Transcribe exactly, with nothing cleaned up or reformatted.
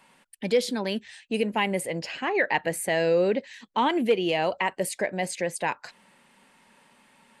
Additionally, you can find this entire episode on video at the script mistress dot com.